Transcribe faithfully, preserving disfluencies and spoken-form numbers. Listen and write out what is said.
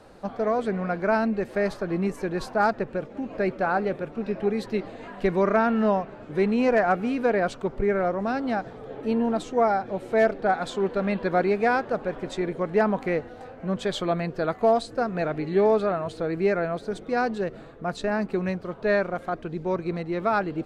Notte Rosa in una grande festa d'inizio d'estate per tutta Italia, per tutti i turisti che vorranno venire a vivere, a scoprire la Romagna in una sua offerta assolutamente variegata, perché ci ricordiamo che non c'è solamente la costa meravigliosa, la nostra riviera, le nostre spiagge, ma c'è anche un entroterra fatto di borghi medievali, di